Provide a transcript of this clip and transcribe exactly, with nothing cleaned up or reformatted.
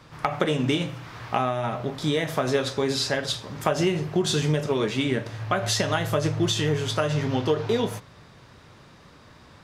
aprender a, o que é fazer as coisas certas, fazer cursos de metrologia, vai para o Senai fazer cursos de ajustagem de motor. Eu